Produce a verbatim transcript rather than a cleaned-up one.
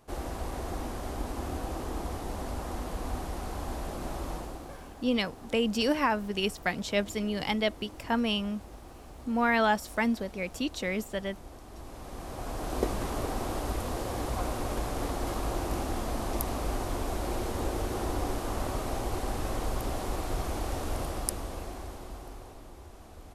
you know, they do have these friendships and you end up becoming more or less friends with your teachers, that it